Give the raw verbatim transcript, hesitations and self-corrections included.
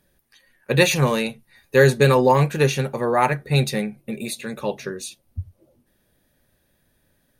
Additionally, there has been a long tradition of erotic painting in Eastern cultures.